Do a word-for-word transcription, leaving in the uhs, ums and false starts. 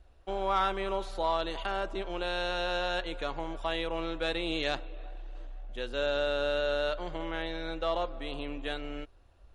وعملوا الصالحات أولئك هم خير البرية جزاؤهم عند ربهم جنة